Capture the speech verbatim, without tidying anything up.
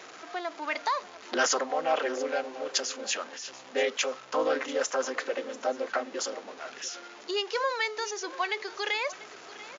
en la pubertad. Las hormonas regulan muchas funciones. De hecho, todo el día estás experimentando cambios hormonales. ¿Y en qué momento se supone que ocurre esto?